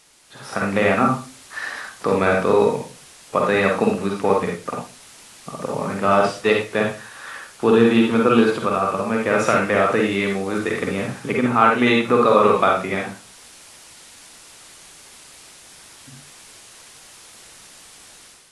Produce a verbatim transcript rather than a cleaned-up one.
Sunday है ना, तो मैं तो पता ही आपको मूवीज बहुत देखता हूँ, तो मैंने कहा आज देखते हैं। पूरे वीक में तो लिस्ट बनाता हूँ मैं, क्या संडे आता है ये मूवीज देखनी है, लेकिन हार्डली एक दो कवर हो पाती हैं।